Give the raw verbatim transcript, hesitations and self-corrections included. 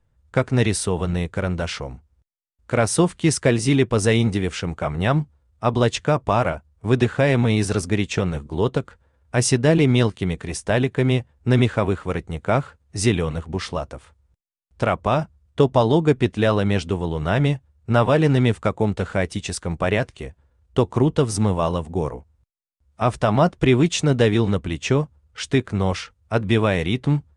как нарисованные карандашом. Кроссовки скользили по заиндевевшим камням, облачка пара, выдыхаемые из разгоряченных глоток, оседали мелкими кристалликами на меховых воротниках зеленых бушлатов. Тропа то полого петляла между валунами, наваленными в каком-то хаотическом порядке, то круто взмывала в гору. Автомат привычно давил на плечо, штык-нож, отбивая ритм,